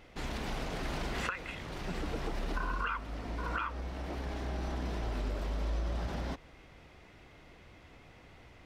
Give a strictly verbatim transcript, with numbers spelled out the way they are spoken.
Thank you. Row, row.